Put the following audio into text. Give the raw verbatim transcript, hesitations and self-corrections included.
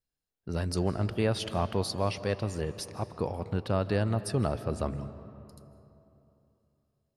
Sein Sohn Andreas Stratos war später selbst Abgeordneter der Nationalversammlung.